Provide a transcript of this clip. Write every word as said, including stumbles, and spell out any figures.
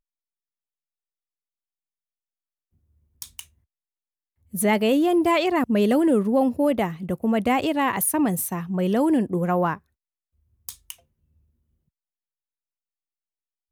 Zagayayyen da'ira mai launin ruwan hoda da kuma da'ira a samansa mai launin ɗorawa.